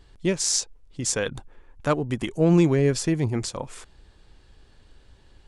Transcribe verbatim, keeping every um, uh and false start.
"Yes," he said, "that will be the only way of saving himself."